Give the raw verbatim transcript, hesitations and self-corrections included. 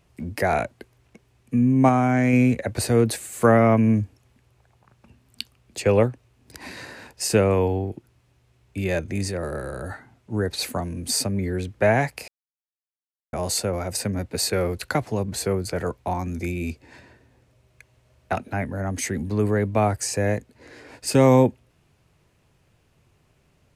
got my episodes from Chiller. So, yeah, these are rips from some years back. I also have some episodes, a couple episodes that are on the Nightmare on Elm Street Blu-ray box set. So,